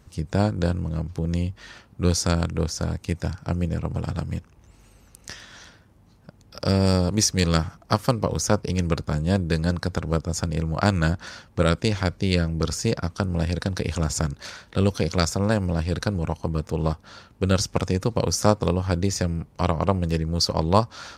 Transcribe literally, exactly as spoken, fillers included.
kita dan mengampuni dosa-dosa kita. Amin ya rabbal alamin. Uh, Bismillah. Afwan Pak Ustadz, ingin bertanya, dengan keterbatasan ilmu ana, berarti hati yang bersih akan melahirkan keikhlasan. Lalu keikhlasanlah yang melahirkan muraqabatullah. Benar seperti itu Pak Ustadz? Lalu hadis yang orang-orang menjadi musuh Allah